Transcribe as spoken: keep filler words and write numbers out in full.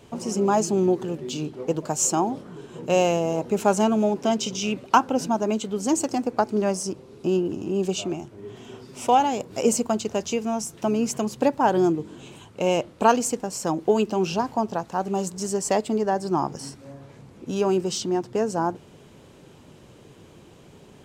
Em mais um núcleo de educação, é, fazendo um montante de aproximadamente duzentos e setenta e quatro milhões em, em investimento. Fora esse quantitativo, nós também estamos preparando é, para licitação, ou então já contratado, mais dezessete unidades novas. E é um investimento pesado.